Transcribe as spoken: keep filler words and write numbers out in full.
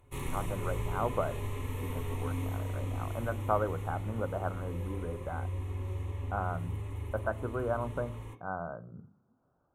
content right now, but because we're working on it right now. And that's probably what's happening, but they haven't really relayed that um, effectively, I don't think. Um,